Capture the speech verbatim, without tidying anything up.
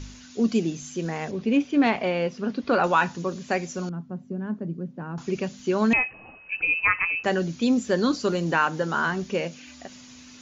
Utilissime, utilissime e soprattutto la whiteboard, sai che sono un'appassionata di questa applicazione all'interno di Teams, non solo in D A D ma anche